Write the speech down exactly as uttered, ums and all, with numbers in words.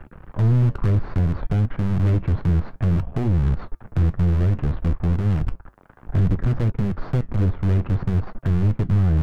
Only Christ's satisfaction, righteousness, and holiness make me righteous before God. And because I can accept this righteousness and make it mine,